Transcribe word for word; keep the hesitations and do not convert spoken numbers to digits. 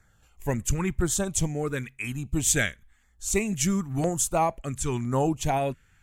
from twenty percent to more than eighty percent. Saint Jude won't stop until no child